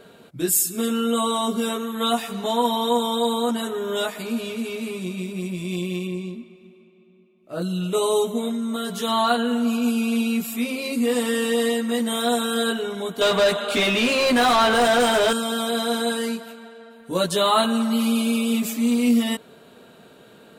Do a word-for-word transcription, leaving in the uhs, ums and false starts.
بسم الله الرحمن الرحيم اللهم اجعلني فيه من المتوكلين عليك واجعلني فيه